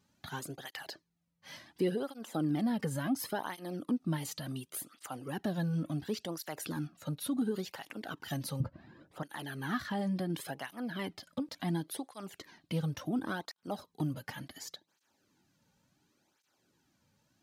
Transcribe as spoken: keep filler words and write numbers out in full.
Rasenbrettert. Wir hören von Männergesangsvereinen und Meistermiezen, von Rapperinnen und Richtungswechslern, von Zugehörigkeit und Abgrenzung, von einer nachhallenden Vergangenheit und einer Zukunft, deren Tonart noch unbekannt ist.